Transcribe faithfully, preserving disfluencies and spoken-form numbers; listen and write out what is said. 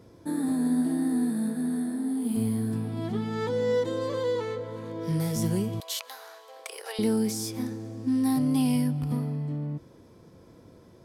Незвично дивлюся на небо.